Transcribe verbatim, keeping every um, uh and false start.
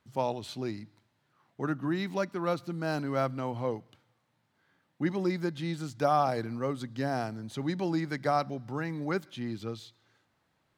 fall asleep, or to grieve like the rest of men who have no hope. We believe that Jesus died and rose again, and so we believe that God will bring with Jesus